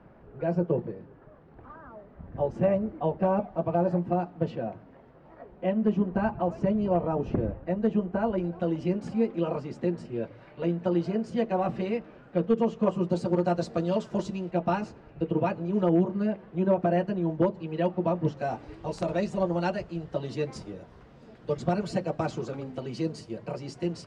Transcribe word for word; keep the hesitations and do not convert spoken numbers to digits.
gas a tope. El seny, el cap, a vegades em fa baixar. Hem d'ajuntar el seny i la rauxa, hem d'ajuntar la intel·ligència i la resistència. La intel·ligència que va fer que tots els cossos de seguretat espanyols fossin incapaços de trobar ni una urna, ni una papereta, ni un vot, i mireu que ho van buscar, els serveis de l'anomenada intel·ligència. Doncs vàrem ser capaços, amb intel·ligència, resistència,